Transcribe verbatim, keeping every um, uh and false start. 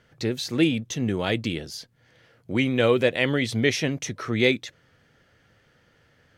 lead to new ideas. We know that Emory's mission to create